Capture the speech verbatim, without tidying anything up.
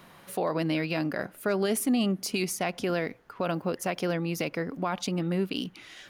for when they were younger, for listening to secular, quote unquote, secular music or watching a movie.